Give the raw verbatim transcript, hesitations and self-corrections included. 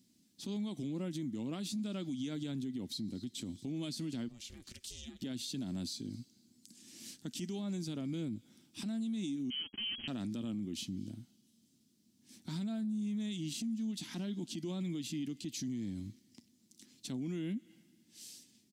소돔과 고모라를 지금 멸하신다라고 이야기한 적이 없습니다. 그렇죠? 본문 말씀을 잘 보시면 그렇게 이야기하시진 않았어요. 그러니까 기도하는 사람은 하나님의 의를 잘 안다라는 것입니다. 하나님의 이 심중을 잘 알고 기도하는 것이 이렇게 중요해요. 자, 오늘